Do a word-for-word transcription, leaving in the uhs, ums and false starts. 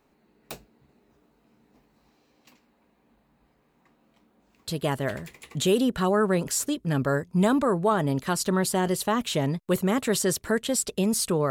Together, J D Power ranks Sleep Number number one in customer satisfaction with mattresses purchased in-store.